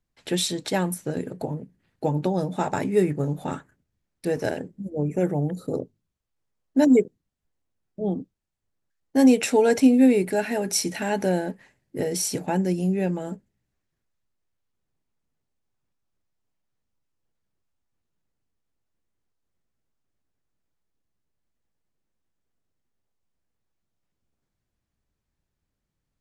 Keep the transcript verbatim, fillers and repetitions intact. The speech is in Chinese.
就是这样子的一个广广东文化吧，粤语文化，对的，有一个融合。那你，嗯，那你除了听粤语歌，还有其他的呃喜欢的音乐吗？